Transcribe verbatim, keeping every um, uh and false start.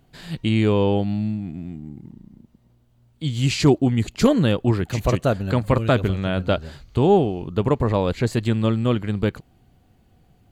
И еще умягченная уже комфортабельная, чуть-чуть, комфортабельная, да, да, то добро пожаловать. шесть один ноль ноль Greenback